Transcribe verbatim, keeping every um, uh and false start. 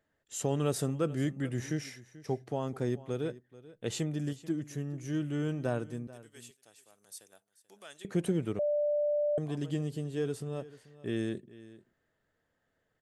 Sonrasında büyük bir düşüş, çok puan kayıpları. E şimdi ligde üçüncülüğün derdinde bir Beşiktaş var mesela. Bu bence kötü bir durum. Şimdi ligin ikinci yarısına e,